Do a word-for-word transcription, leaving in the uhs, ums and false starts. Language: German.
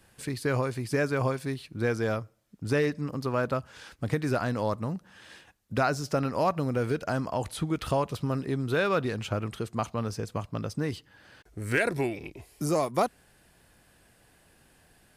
sehr häufig, sehr, sehr häufig, sehr, sehr selten und so weiter. Man kennt diese Einordnung. Da ist es dann in Ordnung und da wird einem auch zugetraut, dass man eben selber die Entscheidung trifft. Macht man das jetzt, macht man das nicht. Werbung. So, was?